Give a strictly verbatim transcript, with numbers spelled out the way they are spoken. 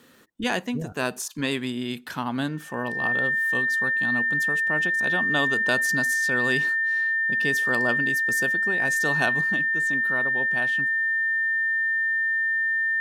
Yeah, I think Yeah. that that's maybe common for a lot of folks working on open source projects. I don't know that that's necessarily the case for Eleventy specifically. I still have like this incredible passion